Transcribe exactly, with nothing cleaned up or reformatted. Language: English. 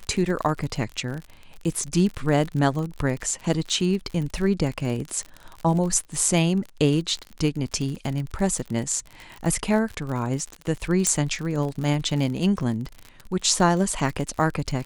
Tudor architecture, its deep red mellowed bricks had achieved in three decades almost the same aged dignity and impressiveness as characterized the three-century-old mansion in England which Silas Hackett's architect